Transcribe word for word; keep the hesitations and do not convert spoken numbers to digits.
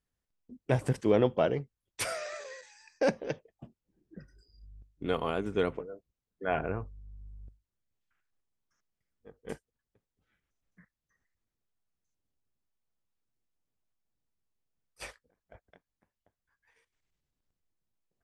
Las tortugas no paren. No, las tortugas ponen. Claro.